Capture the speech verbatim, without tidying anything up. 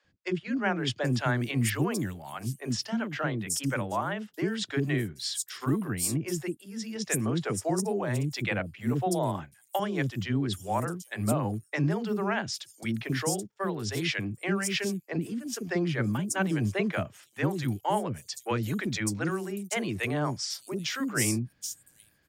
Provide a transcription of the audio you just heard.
If you'd rather spend time enjoying your lawn instead of trying to keep it alive, there's good news. TruGreen is the easiest and most affordable way to get a beautiful lawn. All you have to do is water and mow, and they'll do the rest. Weed control, fertilization, aeration, and even some things you might not even think of. They'll do all of it, while you can do literally anything else. With TruGreen,